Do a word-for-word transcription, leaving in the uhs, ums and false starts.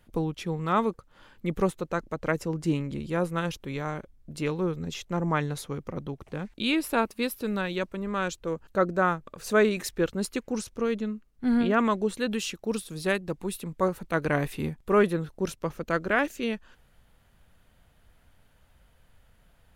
получил навык, не просто так потратил деньги. Я знаю, что я делаю, значит, нормально свой продукт, да. И, соответственно, я понимаю, что когда в своей экспертности курс пройден, Uh-huh. я могу следующий курс взять, допустим, по фотографии. Пройден курс по фотографии.